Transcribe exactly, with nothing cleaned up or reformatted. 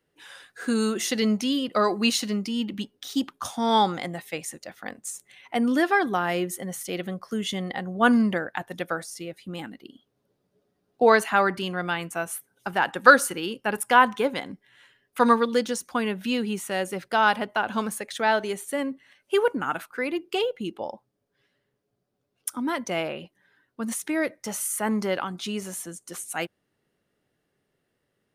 who should indeed, or we should indeed be, keep calm in the face of difference and live our lives in a state of inclusion and wonder at the diversity of humanity. Or as Howard Dean reminds us of that diversity, that it's God-given. From a religious point of view, he says, if God had thought homosexuality a sin, he would not have created gay people. On that day, when the Spirit descended on Jesus' disciples,